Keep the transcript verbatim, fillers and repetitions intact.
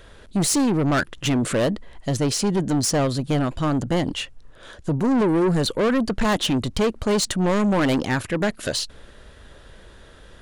"You see," remarked Jimfred, as they seated themselves again upon the bench, "the Boolooroo has ordered the patching to take place tomorrow morning after breakfast."